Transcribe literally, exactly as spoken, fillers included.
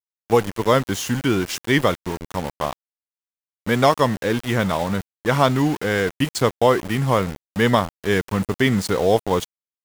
hvor de berømte syltede Spreewaldgurken kommer fra. Men nok om alle de her navne. Jeg har nu øh, Victor Brøg Lindholm med mig øh, på en forbindelse over for os